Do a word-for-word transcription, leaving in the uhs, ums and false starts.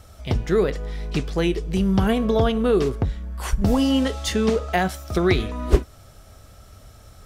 In Druid, he played the mind-blowing move Queen to F three.